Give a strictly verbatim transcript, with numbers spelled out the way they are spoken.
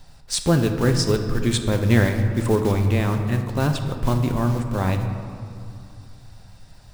Splendid bracelet produced by Venere before going down and clasped upon the arm of bride.